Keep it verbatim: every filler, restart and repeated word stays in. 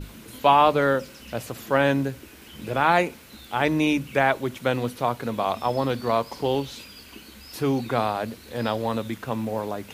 father, as a friend, that I I need that which Ben was talking about. I want to draw close to God, and I want to become more like